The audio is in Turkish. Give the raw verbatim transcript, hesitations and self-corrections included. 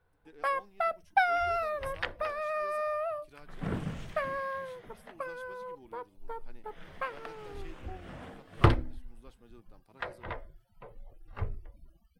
on yedi buçuk uzlaşmacı gibi oluyoruz burada. Hani gerçekten şey değil. Uzlaşmacılıktan para kazanıyor.